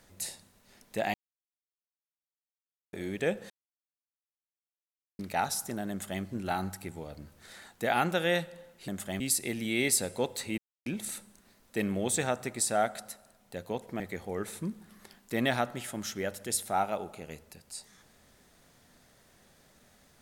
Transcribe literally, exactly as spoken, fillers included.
der öde, ein Gast in einem fremden Land geworden. Der andere hieß Eliezer, Gott hilf, denn Mose hatte gesagt, der Gott mir geholfen, denn er hat mich vom Schwert des Pharao gerettet.